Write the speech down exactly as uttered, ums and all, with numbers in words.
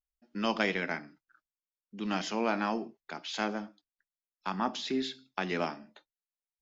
no gaire gran, d'una sola nau capçada, amb absis a llevant.